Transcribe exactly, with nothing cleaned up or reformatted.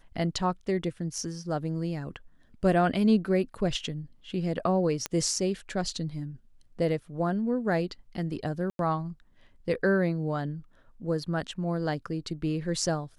and talked their differences lovingly out. But on any great question, she had always this safe trust in him, that if one were right and the other wrong, the erring one was much more likely to be herself